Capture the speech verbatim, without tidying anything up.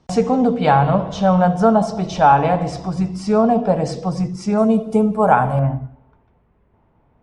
Al secondo piano c'è una zona speciale a disposizione per esposizioni temporanee.